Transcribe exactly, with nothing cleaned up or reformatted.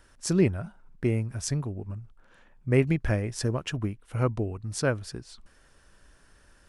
Selina, being a single woman, made me pay so much a week for her board and services.